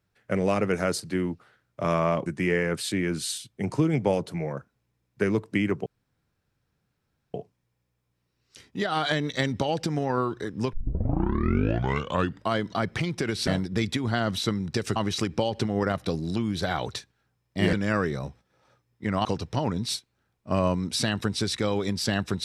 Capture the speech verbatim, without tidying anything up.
And a lot of it has to do uh, with the A F C is, including Baltimore, they look beatable. Yeah, and, and Baltimore, look, I, I, I painted a sense. They do have some different, obviously Baltimore would have to lose out in yeah. scenario, you know, difficult opponents. Um, San Francisco in San Francisco.